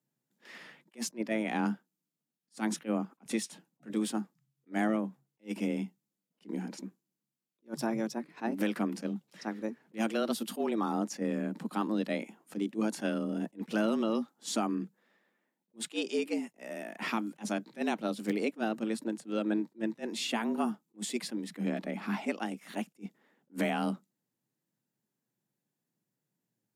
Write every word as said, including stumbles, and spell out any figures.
Gæsten i dag er sangskriver, artist, producer, Maro, a k a. Kim Johansen. Jo tak, jo tak. Hej. Velkommen til. Tak for det. Vi har glædet os utrolig meget til programmet i dag, fordi du har taget en plade med, som måske ikke øh, har... Altså, den her plade har selvfølgelig ikke været på listen indtil videre, men, men den genre musik, som vi skal høre i dag, har heller ikke rigtig været